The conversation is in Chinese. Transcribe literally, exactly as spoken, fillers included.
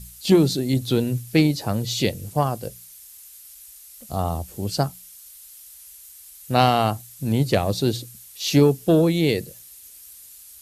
就是一尊非常显化的啊菩萨。那你假如是修般若的，